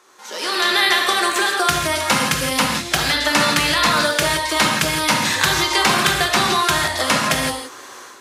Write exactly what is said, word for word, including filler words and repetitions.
Soy una nena con un flaco que, que, que también tengo mi lado que, que, que así que pórtate como es, eh, eh.